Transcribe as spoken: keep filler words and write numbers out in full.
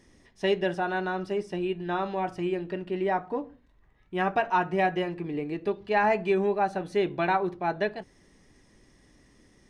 सही दर्शाना नाम सही सही नाम और सही अंकन के लिए आपको यहाँ पर आधे आधे अंक मिलेंगे। तो क्या है गेहूं का सबसे बड़ा उत्पादक?